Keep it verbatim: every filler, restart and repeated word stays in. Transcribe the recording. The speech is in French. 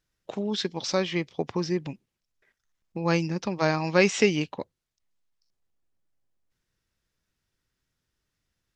coup, c'est pour ça que je lui ai proposé, bon, why not, on va, on va essayer, quoi.